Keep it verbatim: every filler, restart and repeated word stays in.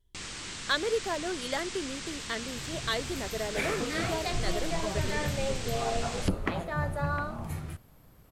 అమెరికాలో ఇలాంటి మీటింగ్ అందించే ఐదు నగరాలలో న్యూయార్క్ నగరం ఒకటి.